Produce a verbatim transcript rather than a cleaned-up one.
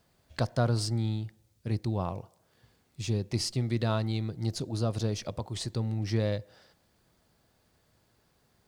katarzní rituál. Že ty s tím vydáním něco uzavřeš a pak už si to může